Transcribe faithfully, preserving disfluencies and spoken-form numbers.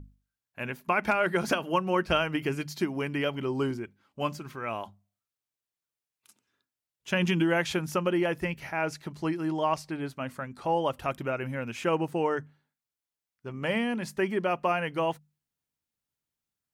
And if my power goes out one more time because it's too windy, I'm going to lose it once and for all. Changing direction. Somebody I think has completely lost it is my friend Cole. I've talked about him here on the show before. The man is thinking about buying a golf